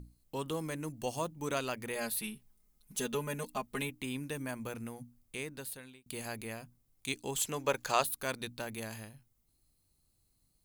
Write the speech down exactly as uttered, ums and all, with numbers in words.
ਉਦੋਂ ਮੈਨੂੰ ਬਹੁਤ ਬੁਰਾ ਲੱਗ ਰਿਹਾ ਸੀ ਜਦੋਂ ਮੈਨੂੰ ਆਪਣੀ ਟੀਮ ਦੇ ਮੈਂਬਰ ਨੂੰ ਇਹ ਦੱਸਣ ਲਈ ਕਿਹਾ ਗਿਆ ਕਿ ਉਸ ਨੂੰ ਬਰਖਾਸਤ ਕਰ ਦਿੱਤਾ ਗਿਆ ਹੈ।